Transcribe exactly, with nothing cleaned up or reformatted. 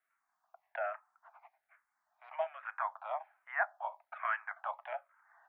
Duh. His mum was a doctor? Yep. What kind of doctor?